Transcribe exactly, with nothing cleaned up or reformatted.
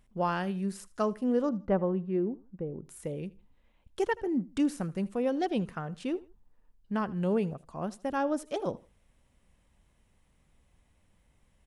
"Why, you skulking little devil, you," they would say, "get up and do something for your living, can't you?" Not knowing, of course, that I was ill.